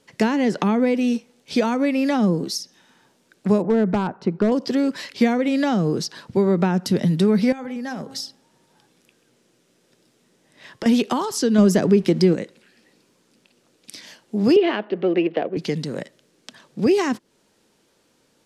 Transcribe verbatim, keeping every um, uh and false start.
God has already, he already knows what we're about to go through. He already knows what we're about to endure. He already knows. But he also knows that we could do it. We have to believe that we can do it. We have